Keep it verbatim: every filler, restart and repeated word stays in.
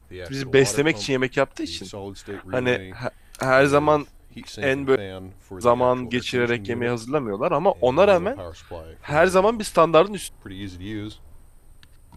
bizi beslemek için yemek yaptığı için hani her zaman en böyle zaman geçirerek yemeği hazırlamıyorlar ama ona rağmen her zaman bir standardın üstü.